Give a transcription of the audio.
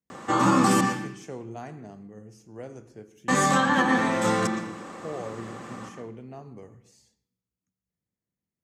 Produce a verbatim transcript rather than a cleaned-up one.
You can show line numbers relative to each other, or you can show the numbers.